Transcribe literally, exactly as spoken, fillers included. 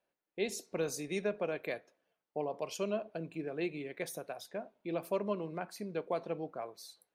És presidida per aquest, o la persona en qui delegui aquesta tasca, i la formen un màxim de quatre vocals.